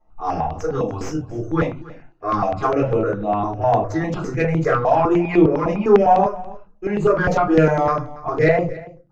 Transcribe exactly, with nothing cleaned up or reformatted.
啊，这个我是不会啊教任何人的哦。今天就只跟你讲哦，利用哦，利用哦，所以说不要教别人哦 ，OK。